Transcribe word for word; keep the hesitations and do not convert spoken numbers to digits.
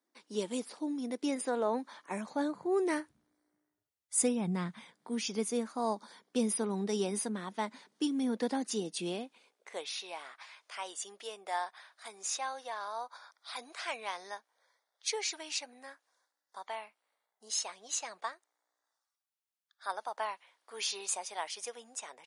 也为聪明的变色龙而欢呼呢。虽然呢，故事的最后，变色龙的颜色麻烦并没有得到解决，可是啊，它已经变得很逍遥，很坦然了。这是为什么呢？宝贝儿，你想一想吧。好了，宝贝儿，故事小雪老师就为你讲到